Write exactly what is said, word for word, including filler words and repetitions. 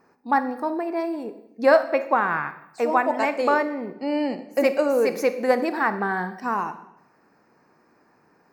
มันก็ไม่ได้เยอะไปกว่าไอ้วันเลขเบิ้ลสิบ สิบ สิบเดือนที่ผ่านมาค่ะ